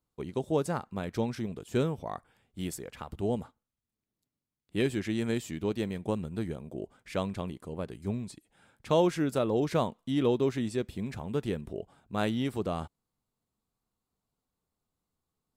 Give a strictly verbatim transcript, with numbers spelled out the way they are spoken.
有一个货架卖装饰用的圈花，意思也差不多嘛。也许是因为许多店面关门的缘故，商场里格外的拥挤。超市在楼上，一楼都是一些平常的店铺，卖衣服的、